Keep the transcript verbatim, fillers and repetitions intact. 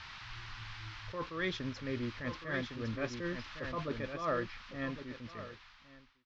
Corporations may be transparent to investors, the public at large, and to consumers.